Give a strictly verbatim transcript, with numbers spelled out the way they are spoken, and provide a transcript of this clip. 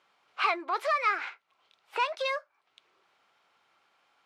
很不错呢 ，Thank you。